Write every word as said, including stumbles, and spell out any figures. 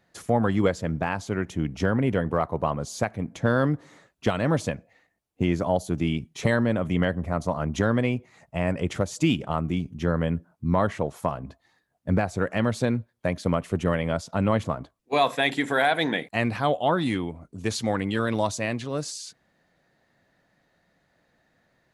former U S ambassador to Germany during Barack Obama's second term, John Emerson. He is also the chairman of the American Council on Germany and a trustee on the German Marshall Fund. Ambassador Emerson, thanks so much for joining us on Neuschland. Well, thank you for having me. And how are you this morning? You're in Los Angeles.